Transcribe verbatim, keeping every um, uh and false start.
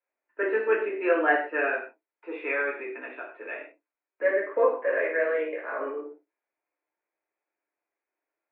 But just what you feel led to to share as we finish up today. There's a quote that I really um,